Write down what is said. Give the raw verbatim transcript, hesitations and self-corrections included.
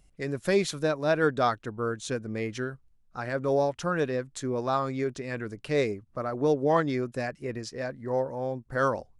In the face of that letter, Doctor Bird, said the Major, I have no alternative to allowing you to enter the cave, but I will warn you that it is at your own peril.